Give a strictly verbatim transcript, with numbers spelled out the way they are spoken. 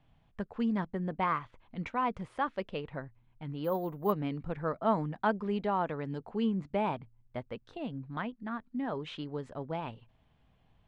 the Queen up in the bath and tried to suffocate her, and the old woman put her own ugly daughter in the Queen's bed, that the King might not know she was away.